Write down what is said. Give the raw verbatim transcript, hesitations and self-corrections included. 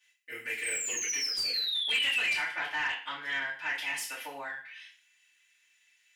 it would make a little bit difference later. We definitely talked about that on the podcast before.